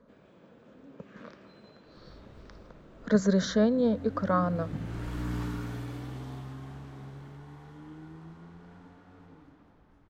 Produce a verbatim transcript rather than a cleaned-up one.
Разрешение экрана.